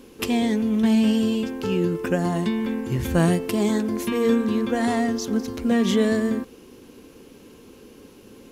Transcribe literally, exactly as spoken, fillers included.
Can make you cry if I can fill your eyes with pleasure.